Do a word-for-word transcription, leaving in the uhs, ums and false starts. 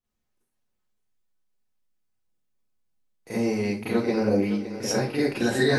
Eh, creo que no la vi. ¿Sabes qué? Que la serie